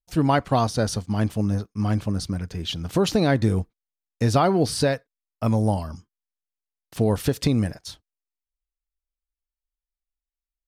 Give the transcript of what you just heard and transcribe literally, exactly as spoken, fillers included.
through my process of mindfulness, mindfulness meditation. The first thing I do is I will set an alarm for fifteen minutes.